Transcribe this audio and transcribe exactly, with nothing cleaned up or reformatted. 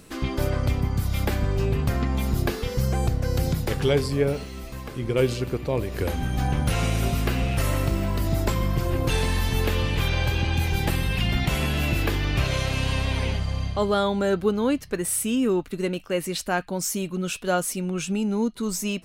Eclésia, Igreja Católica. Olá, uma boa noite para si. O programa Eclésia está consigo nos próximos minutos e